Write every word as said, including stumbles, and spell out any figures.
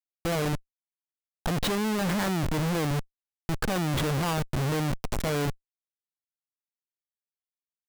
Well, until your hand in him becomes your heart in him, so